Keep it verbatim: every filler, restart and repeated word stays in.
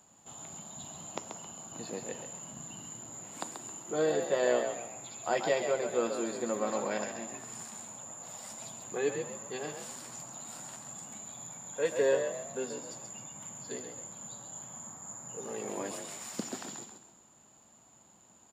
But I can't go any closer, he's gonna run away, I think. Maybe, yeah. Right there, visit. See? I don't even wait.